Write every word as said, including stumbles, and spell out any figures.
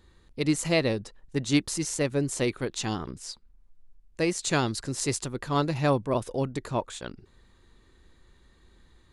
It is headed, The Gypsy's Seven Secret Charms. These charms consist of a kind of hell broth or decoction.